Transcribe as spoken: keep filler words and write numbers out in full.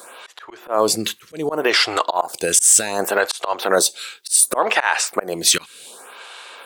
two thousand twenty-one edition of the SANS Internet Storm Center's Stormcast. My name is Jochen.